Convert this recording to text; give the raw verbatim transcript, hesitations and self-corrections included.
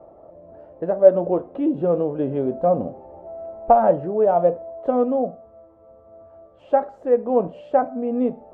Et ça fait nous contre qui j'en nous voulons gérer tant nous. Pas jouer avec tant nous. Chaque seconde, chaque minute,